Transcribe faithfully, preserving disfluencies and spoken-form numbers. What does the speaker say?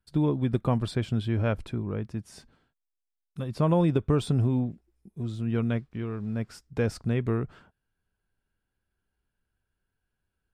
do it with the conversations you have too, right? It's it's not only the person who who's your next your next desk neighbor.